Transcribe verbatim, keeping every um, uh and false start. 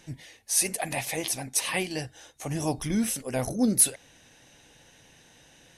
Sind an der Felswand Teile von Hieroglyphen oder Runen zu